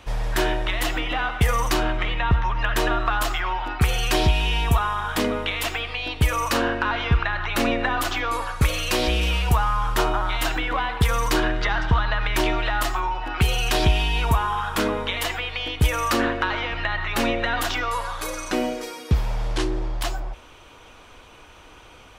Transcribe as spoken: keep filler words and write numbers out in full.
Girl, me love you, me not put nothing above you. Me, she want, girl, me need you. I am nothing without you. Me, she want, girl, me want you. Just wanna make you love you. Me, she want, girl, me need you. I am nothing without you.